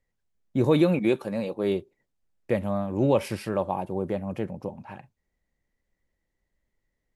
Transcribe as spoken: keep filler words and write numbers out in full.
以后英语肯定也会变成，如果实施的话，就会变成这种状态。